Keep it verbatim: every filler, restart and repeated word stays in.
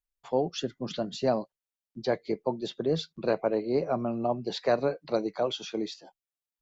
fou circumstancial, ja que poc després reaparegué amb el nom d'Esquerra Radical Socialista.